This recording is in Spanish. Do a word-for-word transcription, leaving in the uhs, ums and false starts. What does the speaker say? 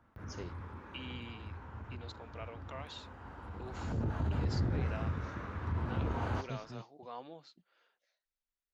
Sí. Y, y nos compraron Crash. Uf, y eso era una locura. O sea, jugamos